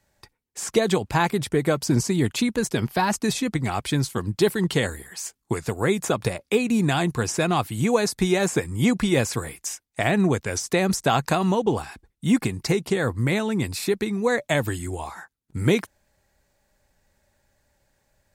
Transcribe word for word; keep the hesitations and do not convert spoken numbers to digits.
Schedule package pickups and see your cheapest and fastest shipping options from different carriers. With rates up to eighty-nine percent off U S P S and U P S rates. And with the Stamps dot com mobile app, you can take care of mailing and shipping wherever you are. Make